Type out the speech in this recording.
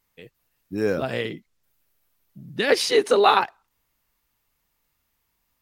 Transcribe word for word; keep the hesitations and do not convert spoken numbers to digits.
Yeah. Like, that shit's a lot.